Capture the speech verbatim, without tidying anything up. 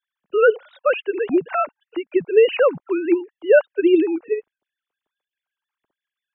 स्पष्ट नहीं था कि कितने शब्द पुल्लिंग या स्त्रीलिंग थे।